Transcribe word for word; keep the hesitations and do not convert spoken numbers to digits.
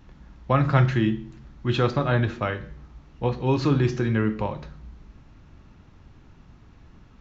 One country, which was not identified, was also listed in the report.